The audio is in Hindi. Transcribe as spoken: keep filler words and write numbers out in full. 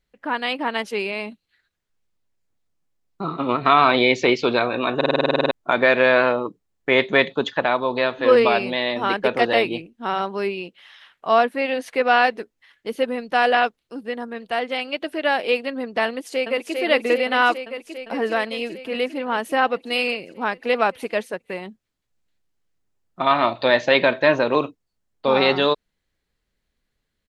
खाना ही खाना चाहिए। हाँ हाँ, ये सही सुझाव है मतलब। अगर अ, पेट वेट कुछ खराब हो गया फिर बाद वही, में हाँ दिक्कत हो दिक्कत आएगी, जाएगी। हाँ वही। और फिर उसके बाद जैसे भीमताल, आप उस दिन हम भीमताल जाएंगे तो फिर अ, एक दिन भीमताल में स्टे करके फिर अगले दिन आप हल्द्वानी के लिए, फिर वहां से आप अपने वहां के लिए वापसी कर सकते हैं। हाँ हाँ, तो ऐसा ही करते हैं जरूर। तो ये हाँ। जो